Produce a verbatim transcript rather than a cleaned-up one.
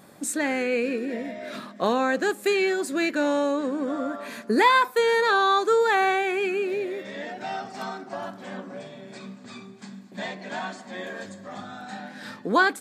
sleigh, o'er the fields we go, laughing all the way. Hear bells on bobtail ring, making our spirits bright. What